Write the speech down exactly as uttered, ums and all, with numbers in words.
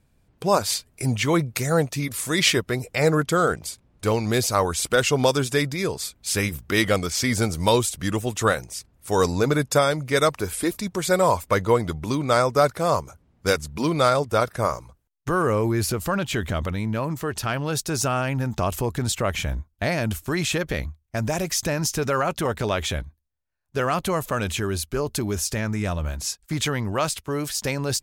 Plus, enjoy guaranteed free shipping and returns. Don't miss our special Mother's Day deals. Save big on the season's most beautiful trends. For a limited time, get up to fifty percent off by going to Blue Nile dot com. That's Blue Nile dot com. Burrow is a furniture company known for timeless design and thoughtful construction, and free shipping, and that extends to their outdoor collection. Their outdoor furniture is built to withstand the elements, featuring rust-proof stainless